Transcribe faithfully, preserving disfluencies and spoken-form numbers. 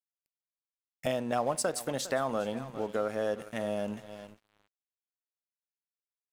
And now once that's finished downloading, we'll go ahead and